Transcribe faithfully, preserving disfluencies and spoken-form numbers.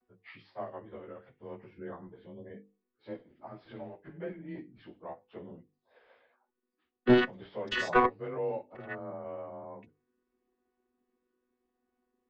ci sta, capito, avere l'effettuaggio sulle gambe, secondo me, se, anzi sono più belli di Supra, secondo me, contestualizzato, però... Uh...